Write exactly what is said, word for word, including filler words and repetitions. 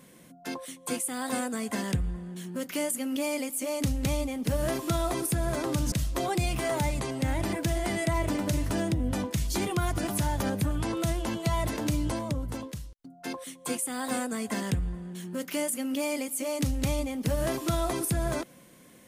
Тек саған айтарым, өткізгім келет сенің менен төрт маусымын. Он екі айдың әрбір әрбір күннің, жиырма төрт сағатымның әр минутын. Тек саған айтарым, өткізгім келет сенің менен төрт маусым.